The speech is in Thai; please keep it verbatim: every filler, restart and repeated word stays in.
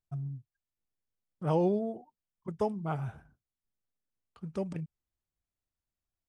อืมแล้วคุณต้มมาคุณต้มเป็น